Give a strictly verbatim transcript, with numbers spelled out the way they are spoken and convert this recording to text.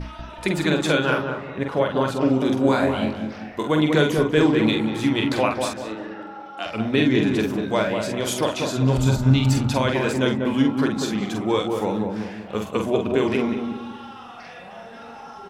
Things are going to turn out in a quite nice ordered way, but when you go to a building, it presumably collapses a myriad of different ways, and your structures are not as neat and tidy. There's no blueprints for you to work from of, of what the building